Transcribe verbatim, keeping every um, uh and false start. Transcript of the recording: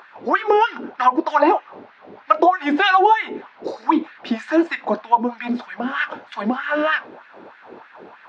อุ้ยมึงดาวกูโตแล้วมันโตผีเสื้อแล้วเว้ยอุ้ยผีเสื้อสิบกว่าตัวมึงบินสวยมากสวยมาก